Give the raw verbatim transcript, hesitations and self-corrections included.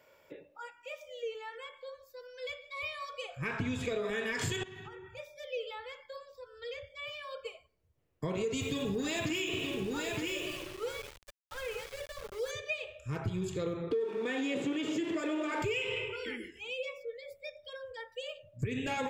और इस लीला में तुम सम्मिलित नहीं होगे। हाथ यूज करो एंड एक्शन। और इस लीला में तुम सम्मिलित नहीं होगे। और यदि तुम हुए भी तुम हुए भी और यदि तुम हुए भी हाथ यूज करो तो मैं ये सुनिश्चित करूंगा कि मैं ये सुनिश्चित करूंगा कि वृंदावन